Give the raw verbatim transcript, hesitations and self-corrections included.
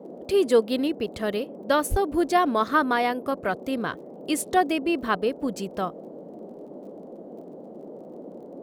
କୋଠିଯୋଗିନୀ ପୀଠରେ ଦଶଭୁଜା ମହାମାୟାଙ୍କ ପ୍ରତିମା ଇଷ୍ଟଦେବୀ ଭାବେ ପୂଜିତ ।